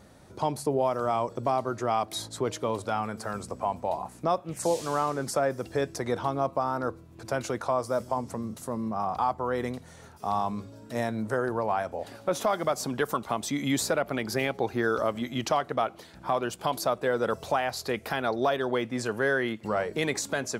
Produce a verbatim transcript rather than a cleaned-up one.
Pumps the water out, the bobber drops, switch goes down and turns the pump off. Nothing floating around inside the pit to get hung up on or potentially cause that pump from, from uh, operating. Um, and very reliable. Let's talk about some different pumps. You, you set up an example here of, you, you talked about how there's pumps out there that are plastic, kind of lighter weight. These are very right. inexpensive